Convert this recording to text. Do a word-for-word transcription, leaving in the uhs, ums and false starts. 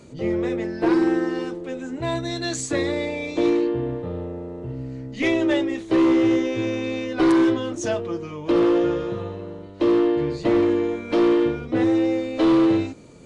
You made me laugh and there's nothing to say. You made me feel I'm on top of the world.